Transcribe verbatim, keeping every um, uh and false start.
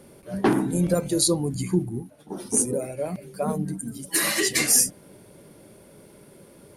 n'indabyo zo mu gihugu zirara kandi igiti kibisi